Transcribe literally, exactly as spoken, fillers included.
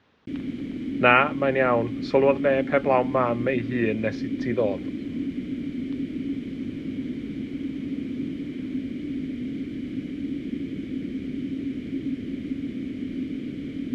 Na, mae'n iawn. Sylwodd neb heblaw mam ei hun nes i ti ddod.